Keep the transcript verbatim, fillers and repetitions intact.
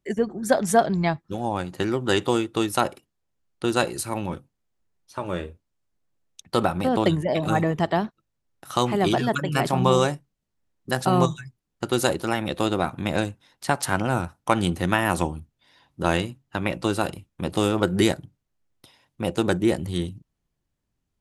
Tự dưng cũng rợn rợn nhỉ. Đúng rồi, thế lúc đấy tôi tôi dậy, tôi dậy xong rồi, xong rồi tôi bảo mẹ Tức là tôi là tỉnh dậy mẹ ở ngoài ơi, đời thật á, không, hay là ý vẫn là là vẫn tỉnh đang lại trong trong mơ mơ? ấy, đang trong mơ Ờ. ấy. Thế tôi dậy tôi lay mẹ tôi tôi bảo mẹ ơi, chắc chắn là con nhìn thấy ma rồi. Đấy, là mẹ tôi dậy, mẹ tôi bật điện, mẹ tôi bật điện thì